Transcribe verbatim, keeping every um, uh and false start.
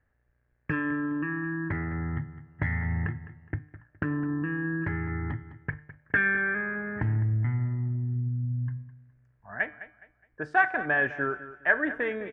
All right. The second measure, everything